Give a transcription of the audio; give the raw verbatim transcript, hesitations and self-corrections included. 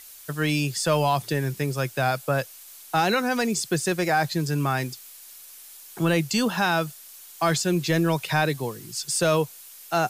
every so often and things like that. But I don't have any specific actions in mind. What I do have are some general categories. So uh,